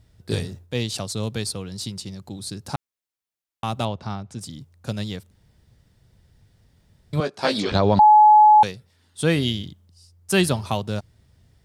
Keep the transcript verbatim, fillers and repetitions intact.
对，被小时候被熟人性侵的故事，他发到他自己可能也，因为他以为他忘，对，所以这一种好的